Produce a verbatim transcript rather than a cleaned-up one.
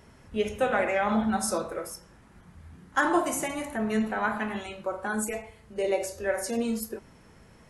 y esto lo agregamos nosotros. Ambos diseños también trabajan en la importancia de la exploración instrumental